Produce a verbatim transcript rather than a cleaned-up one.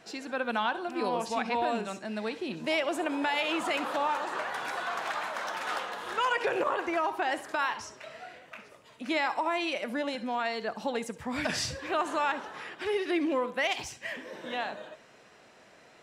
She's a bit of an idol of yours. Oh, what happened on, in the weekend? That was an amazing fight. Not a good night at the office, but yeah, I really admired Holly's approach. I was like, I need to do more of that. Yeah.